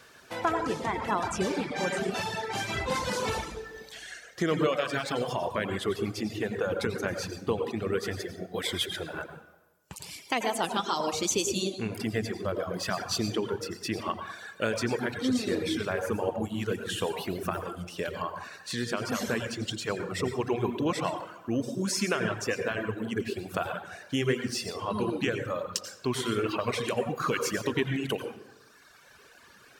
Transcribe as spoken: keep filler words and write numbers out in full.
八点半到九点播出。听众朋友，大家上午好，欢迎您收听今天的《正在行动》听众热线节目，我是许成南。大家早上好，我是谢欣。嗯，今天节目呢聊一下新州的解禁哈。呃，节目开始之前是来自毛不易的一首平凡的一天哈。其实想想，在疫情之前，我们生活中有多少如呼吸那样简单容易的平凡，因为疫情哈，都变得都是好像是遥不可及啊，都变成一种